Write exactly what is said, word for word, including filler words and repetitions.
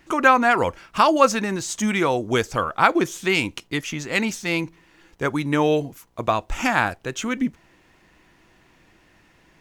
Go down that road. How was it in the studio with her? I would think if she's anything that we know about Pat, that she would be